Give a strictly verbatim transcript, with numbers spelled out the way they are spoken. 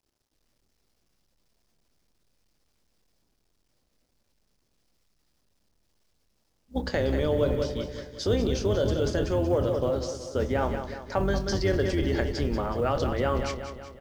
OK， 没有问题。所以你说的这个 Central World 和 Siam， 它们之间的距离很近吗？我要怎么样去